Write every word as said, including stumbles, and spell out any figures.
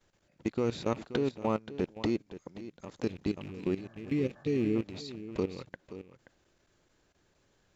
Because after one the date, I mean after the date you going, maybe after you already simple what.